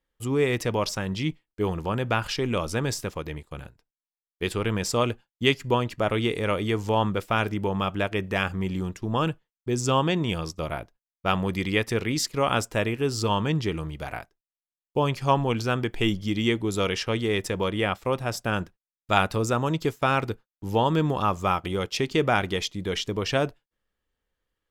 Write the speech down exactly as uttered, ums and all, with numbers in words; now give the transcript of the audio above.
موضوع اعتبارسنجی به عنوان بخش لازم استفاده می‌کنند. به طور مثال، یک بانک برای ارائه وام به فردی با مبلغ ده میلیون تومان به ضامن نیاز دارد و مدیریت ریسک را از طریق ضامن جلو می‌برد. بانک‌ها ملزم به پیگیری گزارش‌های اعتباری افراد هستند و تا زمانی که فرد وام معوق یا چک برگشتی داشته باشد،